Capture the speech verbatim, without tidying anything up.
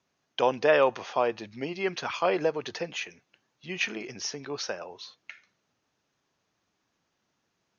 Don Dale provided medium to high level detention, usually in single cells.